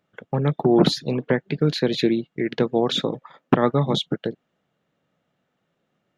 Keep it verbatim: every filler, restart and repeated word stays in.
On a course in practical surgery at the Warsaw Praga Hospital.